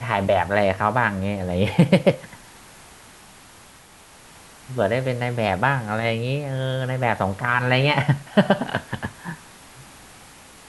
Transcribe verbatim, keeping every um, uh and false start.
ถ่ายแบบอะไรเขาบ้างเงี้ยอะไรเผื่อได้เป็นในแบบบ้างอะไรอย่างงี้เออในแบบสงกรานต์อะไรเงี้ย